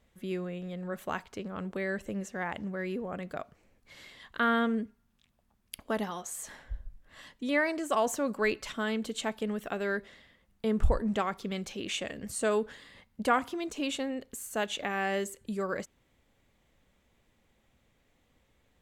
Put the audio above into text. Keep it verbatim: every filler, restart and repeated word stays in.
viewing and reflecting on where things are at and where you want to go. Um, what else? The year end is also a great time to check in with other important documentation. So documentation such as your